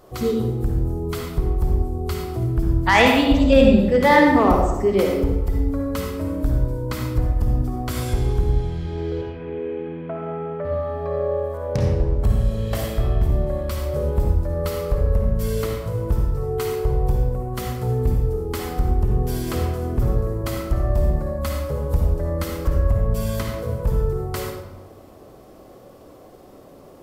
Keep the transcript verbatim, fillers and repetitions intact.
合いびきで肉団子を作る。